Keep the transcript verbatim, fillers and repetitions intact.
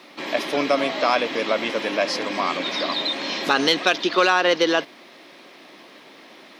è fondamentale per la vita dell'essere umano, diciamo. Ma nel particolare della